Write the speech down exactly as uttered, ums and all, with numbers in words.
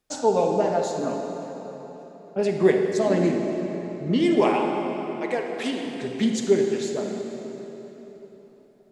below, let us know. I said, great, that's all I need. Meanwhile, I got Pete, because Pete's good at this stuff.